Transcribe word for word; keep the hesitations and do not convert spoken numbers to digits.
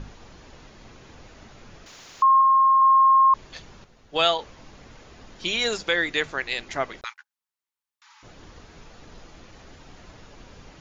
Well, he is very different in Tropic Thunder.